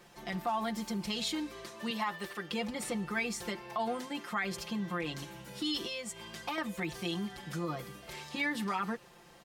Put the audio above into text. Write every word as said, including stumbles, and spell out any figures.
and fall into temptation, we have the forgiveness and grace that only Christ can bring. He is everything good. Here's Robert.